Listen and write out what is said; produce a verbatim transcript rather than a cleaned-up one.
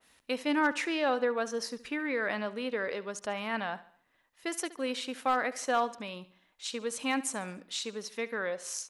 If in our trio there was a superior and a leader, it was Diana. Physically, she far excelled me. She was handsome, she was vigorous.